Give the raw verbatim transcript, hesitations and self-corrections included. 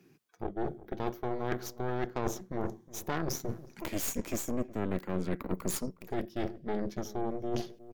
Tabii. Platformlar kısmı öyle kalsın mı? İster misin? Kes, kesinlikle öyle kalacak o kısım. Peki. Benim için sorun değil.